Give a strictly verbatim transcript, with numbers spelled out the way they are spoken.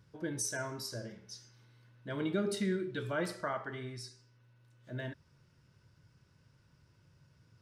open sound settings. Now when you go to device properties and then